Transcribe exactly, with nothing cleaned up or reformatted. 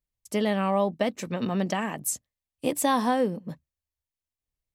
Still in our old bedroom at Mum and Dad's. It's our home.